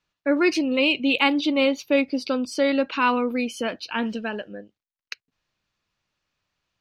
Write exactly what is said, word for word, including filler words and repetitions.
Originally, the engineers focused on solar power research and development.